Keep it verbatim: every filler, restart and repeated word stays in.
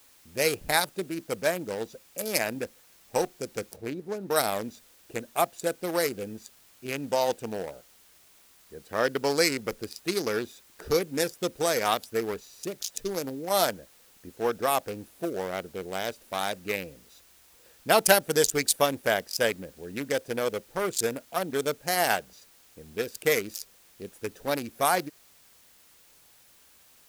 They have to beat the Bengals and hope that the Cleveland Browns can upset the Ravens in Baltimore. It's hard to believe, but the Steelers could miss the playoffs. They were six two and one before dropping four out of their last five games. Now time for this week's Fun Facts segment, where you get to know the person under the pads. In this case, it's the twenty-five